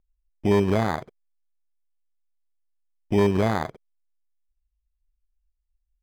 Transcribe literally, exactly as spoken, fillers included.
You're right. You're right.